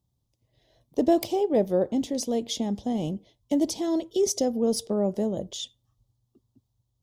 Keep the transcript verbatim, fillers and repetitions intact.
The Bouquet River enters Lake Champlain in the town east of Willsboro Village.